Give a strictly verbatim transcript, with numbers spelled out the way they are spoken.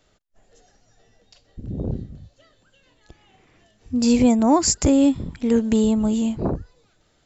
девяностые любимые